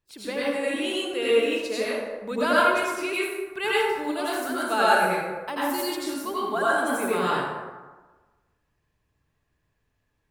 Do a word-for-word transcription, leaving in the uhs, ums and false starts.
بہترین طریقہٕ بُدھا پرٛٮ۪تھ خوٗنس منٛز واضح، امہِ سۭتۍ چھُس بہٕ ولنس دِوان۔